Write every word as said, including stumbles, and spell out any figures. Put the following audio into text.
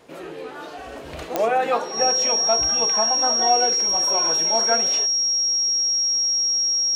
Boya yok, ilaç yok, katkı yok. Tamamen doğal araştırması var bacım, organik.